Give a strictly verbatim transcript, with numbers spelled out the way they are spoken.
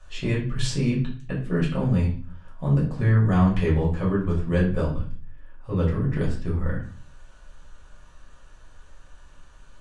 she had perceived, at first only, on the clear round table covered with red velvet, a letter addressed to her.